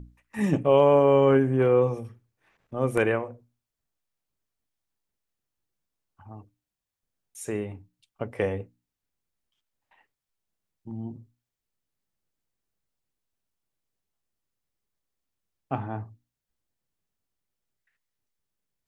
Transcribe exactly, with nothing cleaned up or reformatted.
¡Ay, Dios! No, sería... Ajá. Sí, ok. Mm, ajá.